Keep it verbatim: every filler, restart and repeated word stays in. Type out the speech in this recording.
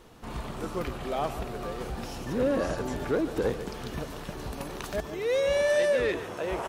Look what a blast of a day. Yeah, it's a great day. Hey dude, are you